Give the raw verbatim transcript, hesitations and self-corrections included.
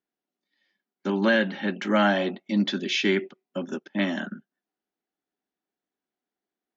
The lead had dried into the shape of the pan.